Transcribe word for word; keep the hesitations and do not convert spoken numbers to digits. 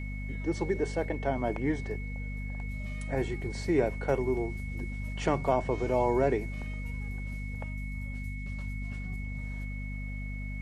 This will be the second time I've used it. As you can see, I've cut a little chunk off of it already.